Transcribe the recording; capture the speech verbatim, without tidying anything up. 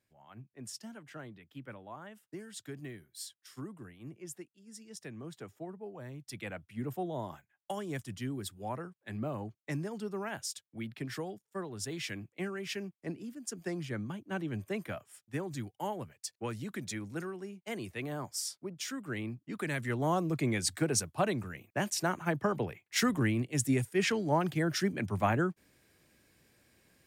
lawn, instead of trying to keep it alive, there's good news. TruGreen is the easiest and most affordable way to get a beautiful lawn. All you have to do is water and mow, and they'll do the rest. Weed control, fertilization, aeration, and even some things you might not even think of. They'll do all of it, while you can do literally anything else. With TruGreen, you can have your lawn looking as good as a putting green. That's not hyperbole. TruGreen is the official lawn care treatment provider